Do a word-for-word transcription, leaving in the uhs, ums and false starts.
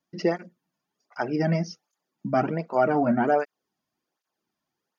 Espetxean, agidanez, barneko arauen arabera,